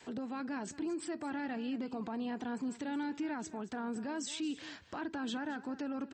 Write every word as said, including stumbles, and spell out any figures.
Moldova Gaz, prin separarea ei de compania transnistreană Tiraspol Transgaz și partajarea cotelor